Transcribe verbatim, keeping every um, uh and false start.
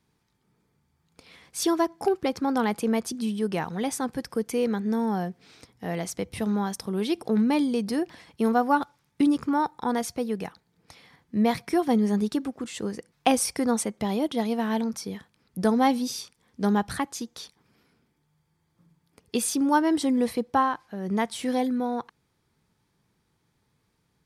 Si on va complètement dans la thématique du yoga, on laisse un peu de côté maintenant euh, euh, l'aspect purement astrologique, on mêle les deux et on va voir uniquement en aspect yoga. Mercure va nous indiquer beaucoup de choses. Est-ce que dans cette période, j'arrive à ralentir ? Dans ma vie, dans ma pratique ? Et si moi-même, je ne le fais pas euh, naturellement,